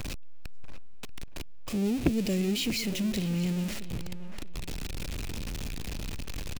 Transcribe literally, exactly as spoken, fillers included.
Клуб выдающихся джентльменов.